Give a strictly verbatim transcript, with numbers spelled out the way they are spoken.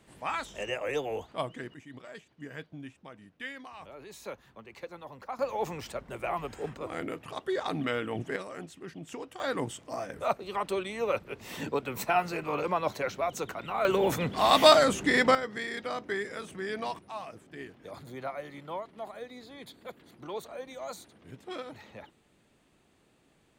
Was? Äh, der Euro. Da gebe ich ihm recht. Wir hätten nicht mal die D-Mark. Ja, siehst du. Und ich hätte noch einen Kachelofen statt eine Wärmepumpe. Meine Trappi-Anmeldung wäre inzwischen zuteilungsreif. Ja, ich gratuliere. Und im Fernsehen würde immer noch der schwarze Kanal laufen. Aber es gäbe weder B S W noch AfD. Ja, und weder Aldi Nord noch Aldi Süd. Bloß Aldi Ost. Bitte? Ja.